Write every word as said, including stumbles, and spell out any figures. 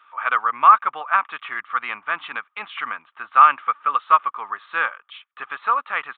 had a remarkable aptitude for the invention of instruments designed for philosophical research. To facilitate his